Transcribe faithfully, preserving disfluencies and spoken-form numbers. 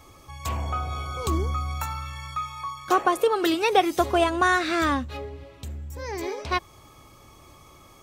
Hmm. Kau pasti membelinya dari toko yang mahal. Hmm.